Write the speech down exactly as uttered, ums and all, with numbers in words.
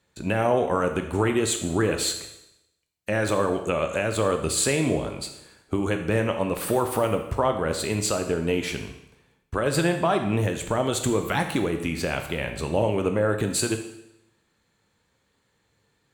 now are at the greatest risk, as are uh, as are the same ones who have been on the forefront of progress inside their nation. President Biden has promised to evacuate these Afghans along with American citizens.